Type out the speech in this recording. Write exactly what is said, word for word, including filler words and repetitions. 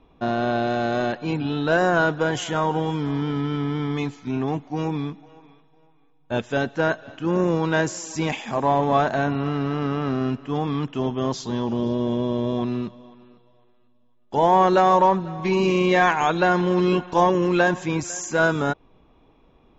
إلا بشر مثلكم أفتأتون السحر وأنتم تبصرون قال ربي يعلم القول في السماء